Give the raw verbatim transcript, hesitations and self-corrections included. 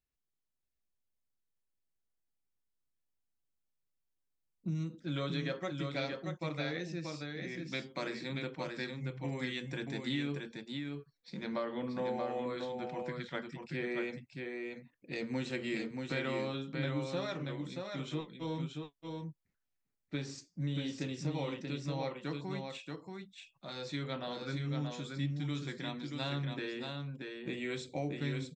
Mm, Lo llegué a Lo llegué practicar a un par de practicar un par veces. de Eh, me veces. parece eh, un me deporte pareció un deporte muy muy entretenido. entretenido. Sin embargo, Sin embargo, no es un deporte no que es un deporte que practique practique eh, muy eh, seguido. muy Pero seguido, me gusta pero me verlo. gusta verlo. Incluso, Incluso, pues mi pues tenista mi favorito es tenista Novak favorito es Djokovic. Novak Djokovic. Ha sido ganador Ha de sido ganador muchos de títulos de muchos Grand títulos de Slam, Grand de, Slam, de de U S de Open. U S